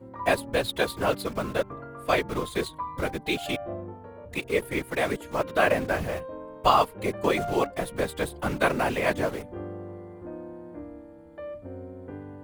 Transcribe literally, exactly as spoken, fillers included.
Asbestos ਨਾਲ ਸੰਬੰਧਿਤ fibrosis ਪ੍ਰਗਤੀਸ਼ੀਲ ਤੇ ਇਹ ਫੇਫੜਿਆਂ ਵਿੱਚ ਵੱਧਦਾ ਰਹਿੰਦਾ ਹੈ, ਭਾਵ ਕਿ ਕੋਈ ਹੋਰ ਐਸਬੈਸਟਸ ਅੰਦਰ ਨਾ ਲਿਆ ਜਾਵੇ।